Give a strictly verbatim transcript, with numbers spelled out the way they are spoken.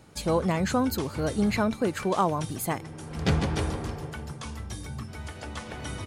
球男双组合因伤退出澳网比赛。